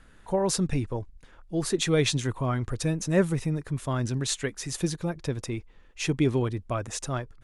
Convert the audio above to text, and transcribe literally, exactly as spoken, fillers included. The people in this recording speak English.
Quarrelsome people, all situations requiring pretense and everything that confines and restricts his physical activity should be avoided by this type.